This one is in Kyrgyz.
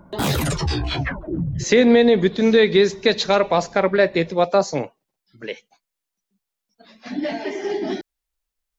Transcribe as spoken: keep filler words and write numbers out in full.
Сен мени бүтүндөй гезитке чыгарып Оскар, блядь, этип атасың, блядь.